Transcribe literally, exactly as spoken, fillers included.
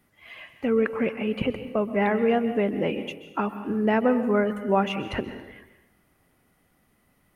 The recreated Bavarian village of Leavenworth, Washington.